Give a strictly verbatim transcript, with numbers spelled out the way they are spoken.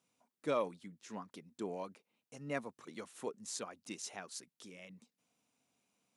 Go, you drunken dog, and never put your foot inside this house again.